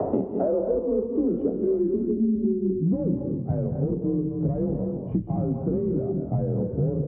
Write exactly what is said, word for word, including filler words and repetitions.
Aeroportul Tulcea. doi. Aeroportul Craiova. Și al treilea aeroport